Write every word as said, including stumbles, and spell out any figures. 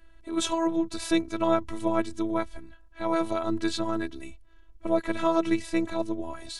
It was horrible to think that I had provided the weapon, however undesignedly, but I could hardly think otherwise.